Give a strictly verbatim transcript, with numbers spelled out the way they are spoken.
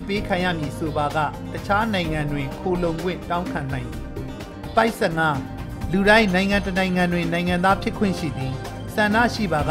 ပေးခံရမည်ဆိုပါကတခြားနိုင်ငံတွင်ခိုလုံခွင့်တောင်းခံနိုင်သည်ပိုက်ဆန်ကလူတိုင်းနိုင်ငံတနိုင်ငံတွင်နိုင်ငံသားဖြစ်ခွင့်ရှိသည်ဆန္ဒရှိပါက